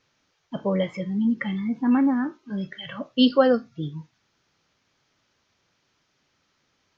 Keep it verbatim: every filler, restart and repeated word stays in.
La población dominicana de Samaná lo declaró hijo adoptivo.